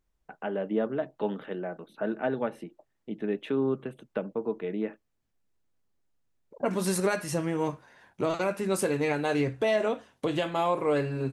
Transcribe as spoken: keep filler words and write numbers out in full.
a la diabla congelados, al- algo así. Y tú de chuta, esto tampoco quería. Pero pues es gratis, amigo. Lo gratis no se le niega a nadie, pero pues ya me ahorro el,